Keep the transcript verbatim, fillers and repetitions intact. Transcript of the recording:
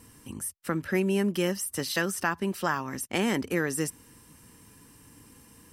From premium gifts to show-stopping flowers and irresistible